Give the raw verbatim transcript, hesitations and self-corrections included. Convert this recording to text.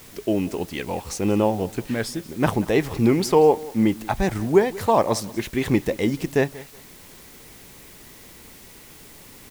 Und auch die Erwachsenen noch, oder? Merci. Man kommt einfach nicht mehr so mit eben Ruhe klar, also sprich mit den eigenen